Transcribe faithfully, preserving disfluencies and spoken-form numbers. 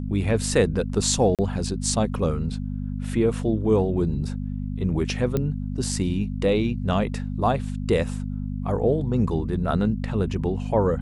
We have said that the soul has its cyclones, fearful whirlwinds, in which heaven, the sea, day, night, life, death, are all mingled in unintelligible horror.